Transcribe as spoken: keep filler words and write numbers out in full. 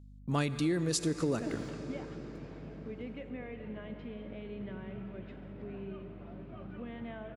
My dear Mister Collector. Yeah, we did get married in nineteen eighty-nine, which we went out